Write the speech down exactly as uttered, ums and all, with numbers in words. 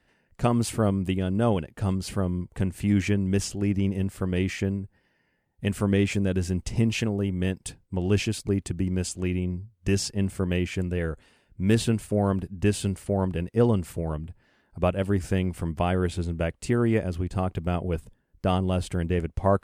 comes from the unknown. It comes from confusion, misleading information, information that is intentionally meant maliciously to be misleading, disinformation. They're misinformed, disinformed, and ill-informed about everything from viruses and bacteria, as we talked about with Don Lester and David Parker